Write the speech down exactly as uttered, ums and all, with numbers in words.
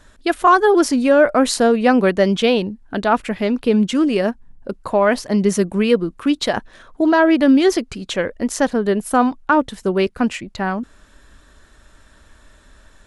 Your father was a year or so younger than Jane, and after him came Julia, a coarse and disagreeable creature who married a music teacher and settled in some out-of-the-way country town.